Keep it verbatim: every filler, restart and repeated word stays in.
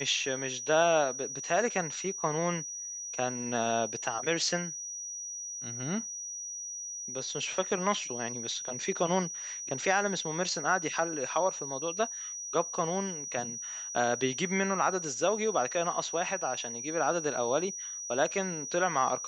مش مش ده ب- بيتهيألي كان في قانون، كان آه، بتاع ميرسن، اها. بس مش فاكر نصه يعني. بس كان في قانون، كان في عالم اسمه ميرسن قاعد يحل يحور في الموضوع ده، جاب قانون كان آه، بيجيب منه العدد الزوجي وبعد كده ينقص واحد عشان يجيب العدد الأولي، ولكن طلع مع